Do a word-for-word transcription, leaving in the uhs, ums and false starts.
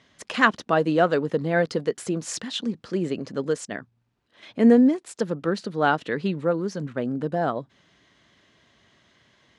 capped by the other with a narrative that seemed specially pleasing to the listener. In the midst of a burst of laughter, he rose and rang the bell.